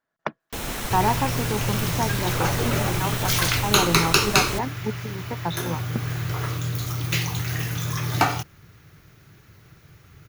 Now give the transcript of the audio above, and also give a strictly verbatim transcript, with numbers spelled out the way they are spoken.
Caracaseko komisariako krimenen aurkako epaiaren ardurapean utzi dute kasua.